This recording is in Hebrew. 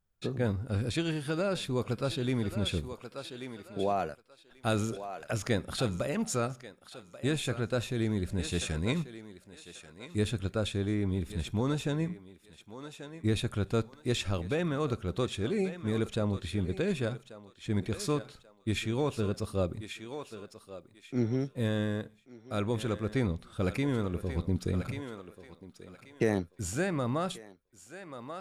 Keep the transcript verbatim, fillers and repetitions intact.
כן, השיר הכי חדש הוא הקלטה שלי מלפני שבוע. וואלה. אז כן, עכשיו באמצע יש הקלטה שלי מלפני שש שנים, יש הקלטה שלי מלפני שמונה שנים, יש הקלטות, יש הרבה מאוד הקלטות שלי מ-אלף תשע מאות תשעים ותשע שמתייחסות ישירות לרצח רבין. האלבום של הפלטינות, חלקים ממנו לפחות נמצאים כאן. כן. זה ממש...